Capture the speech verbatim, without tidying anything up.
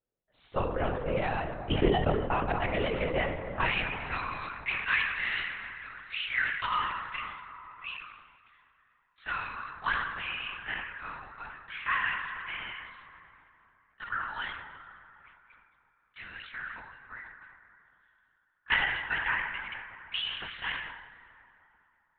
Sobrang saya, di sila magpapatagalan ka. I am so excited to hear all this news. So, one way let's go past this. Number one, do your homework. Alam ba natin, P percent